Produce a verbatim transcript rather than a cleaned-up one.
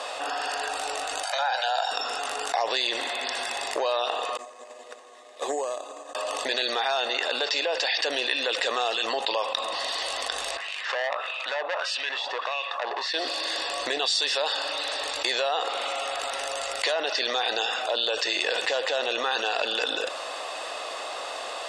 معنى عظيم، وهو من المعاني التي لا تحتمل إلا الكمال المطلق، فلا بأس من اشتقاق الاسم من الصفة إذا كانت المعنى التي كان المعنى